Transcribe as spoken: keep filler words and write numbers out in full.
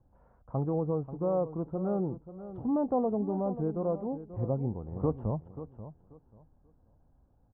강정호 선수가 그렇다면 천만 달러 정도만 되더라도 대박인 거네요. 그렇죠. 그렇죠.